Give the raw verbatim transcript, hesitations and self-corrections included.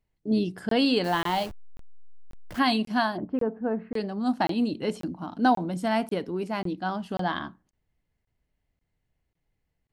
你可以来看一看这个测试能不能反映你的情况。那我们先来解读一下你刚刚说的啊。